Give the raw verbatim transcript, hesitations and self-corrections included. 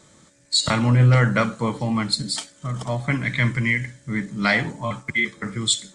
Salmonella dub performances are often accompanied with live or pre-produced